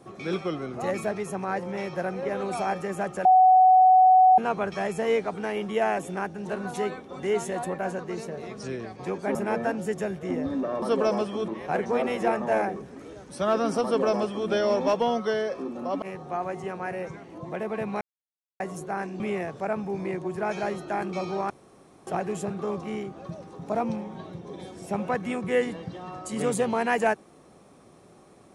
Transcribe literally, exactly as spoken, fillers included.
बिल्कुल बिल्कुल। जैसा भी समाज में धर्म के अनुसार जैसा चलना पड़ता है, ऐसा एक अपना इंडिया सनातन धर्म से देश है, छोटा सा देश है जी, जो सनातन से चलती है। सबसे बड़ा मजबूत हर कोई नहीं जानता है, सनातन सबसे बड़ा मजबूत है। और बाबाओं के बाबा बाबा जी हमारे बड़े बड़े राजस्थान में है, परम भूमि है। गुजरात राजस्थान भगवान साधु संतों की परम संपत्तियों के चीजों से माना जाता है।